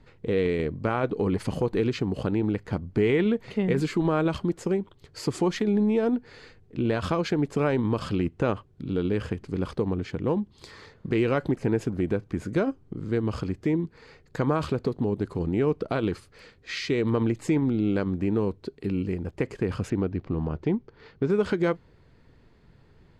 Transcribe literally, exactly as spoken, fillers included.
בעד, או לפחות אלה שמוכנים לקבל כן. איזשהו מהלך מצרי. סופו של עניין, לאחר שמצרים מחליטה ללכת ולחתום על השלום, בעיראק מתכנסת ועידת פסגה, ומחליטים כמה החלטות מאוד עקרוניות. א', שממליצים למדינות לנתק את היחסים הדיפלומטיים, וזה דרך אגב,